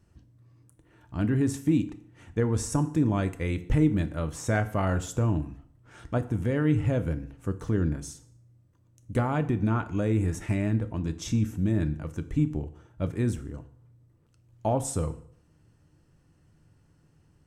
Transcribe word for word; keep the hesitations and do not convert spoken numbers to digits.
Under his feet, there was something like a pavement of sapphire stone, like the very heaven for clearness. God did not lay his hand on the chief men of the people of Israel. Also,